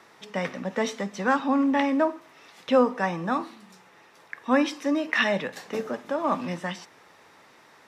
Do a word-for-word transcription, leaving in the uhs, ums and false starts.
私たちは本来の教会の本質に帰るということを目指して